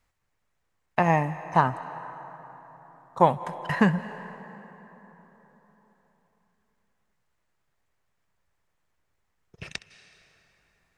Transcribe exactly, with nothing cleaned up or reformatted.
É, tá. Conta.